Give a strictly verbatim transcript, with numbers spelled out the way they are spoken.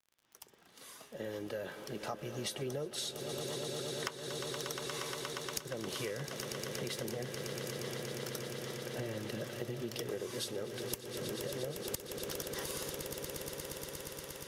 And uh, I copy these three notes. Put them here. Paste them here. And uh, I think we get rid of this note. This note.